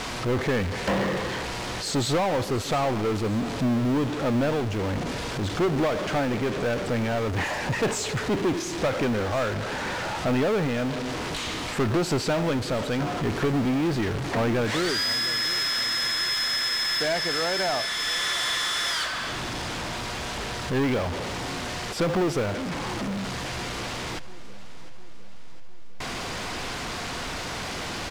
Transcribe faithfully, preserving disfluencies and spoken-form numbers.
Okay. Sissalis is solid as a wood, a metal joint. It's good luck trying to get that thing out of there. It's really stuck in there hard. On the other hand, for disassembling something, it couldn't be easier. All you got to do is back it right out. There you go. Simple as that.